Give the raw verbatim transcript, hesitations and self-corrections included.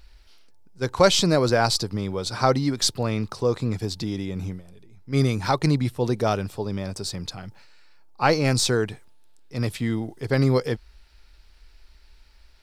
The question that was asked of me was, how do you explain cloaking of his deity and humanity? Meaning, how can he be fully God and fully man at the same time? I answered, and if you, if anyone, if